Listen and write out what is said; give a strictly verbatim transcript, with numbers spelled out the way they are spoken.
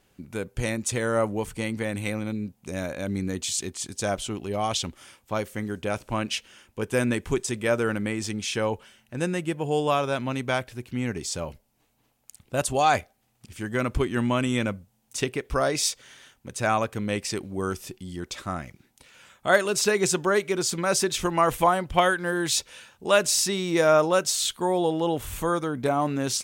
the Pantera, Wolfgang Van Halen. Uh, I mean, they just it's it's absolutely awesome. Five Finger Death Punch. But then they put together an amazing show, and then they give a whole lot of that money back to the community. So that's why, if you're going to put your money in a ticket price, Metallica makes it worth your time. All right, let's take us a break, get us a message from our fine partners. Let's see, uh, let's scroll a little further down this